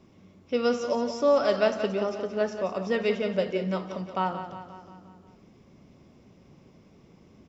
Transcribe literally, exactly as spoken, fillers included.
He was also advised to be hospitalised for observation but did not comply.